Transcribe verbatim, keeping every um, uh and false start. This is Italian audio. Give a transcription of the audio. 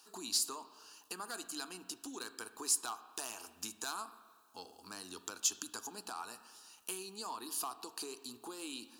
acquisto e magari ti lamenti pure per questa perdita, o meglio percepita come tale, e ignori il fatto che in quei